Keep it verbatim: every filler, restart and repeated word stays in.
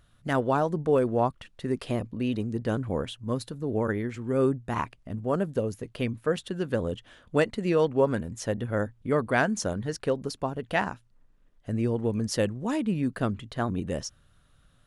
Now while the boy walked to the camp leading the dun horse, most of the warriors rode back, and one of those that came first to the village went to the old woman and said to her, "Your grandson has killed the spotted calf." And the old woman said, "Why do you come to tell me this?"